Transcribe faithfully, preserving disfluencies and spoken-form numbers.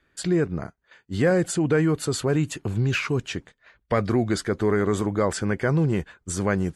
Следно. Яйца удается сварить в мешочек. Подруга, с которой разругался накануне, звонит